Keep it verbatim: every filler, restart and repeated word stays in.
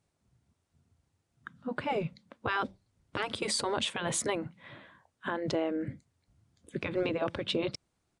Okay, well, thank you so much for listening and um, for giving me the opportunity